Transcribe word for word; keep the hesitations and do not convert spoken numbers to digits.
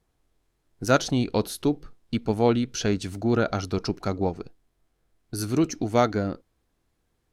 Zacznij od stóp i powoli przejdź w górę aż do czubka głowy. Zwróć uwagę